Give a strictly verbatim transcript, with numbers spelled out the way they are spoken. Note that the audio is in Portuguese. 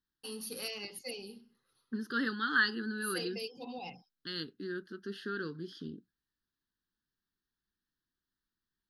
Gente, é, sei. Não escorreu uma lágrima no meu Sei olho. bem como é. É, e o Tutu chorou, bichinho.